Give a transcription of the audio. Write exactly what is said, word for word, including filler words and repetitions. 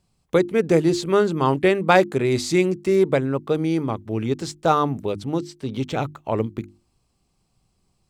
پٔتمہِ دٔہلِس منٛز mountain bike racing تہِ بین الاقوٲمی مقبولیتَس تام وٲژمٕژ تہٕ یہِ چھِ اکھ اولمپک۔